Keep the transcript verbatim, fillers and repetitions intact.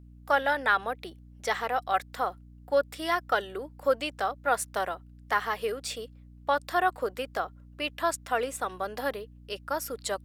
କଲ ନାମଟି, ଯାହାର ଅର୍ଥ କୋଥିଆ କଲ୍ଲୁ ଖୋଦିତ ପ୍ରସ୍ତର, ତାହା ହେଉଛି ପଥର ଖୋଦିତ ପୀଠସ୍ଥଳୀ ସମ୍ବନ୍ଧରେ ଏକ ସୂଚକ ।